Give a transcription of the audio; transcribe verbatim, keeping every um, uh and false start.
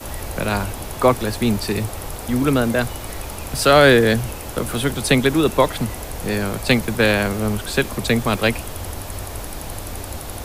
hvad der er godt glas vin til julemaden der. Og så øh, har jeg forsøgt at tænke lidt ud af boksen, øh, og tænkt lidt, hvad, hvad jeg måske selv kunne tænke mig at drikke.